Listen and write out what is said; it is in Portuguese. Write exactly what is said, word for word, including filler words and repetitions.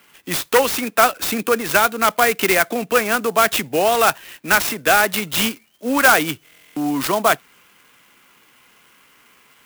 Estou sintonizado na Paiquerê, acompanhando o bate-bola na cidade de Uraí. O João Batista